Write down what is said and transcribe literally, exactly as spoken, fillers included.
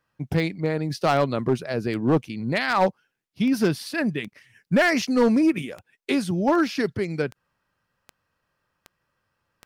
Peyton Manning style numbers as a rookie. Now he's ascending. National media is worshiping the